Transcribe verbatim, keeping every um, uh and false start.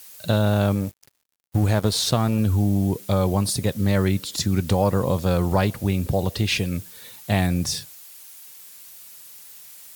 um, who have a son who uh, wants to get married to the daughter of a right-wing politician, and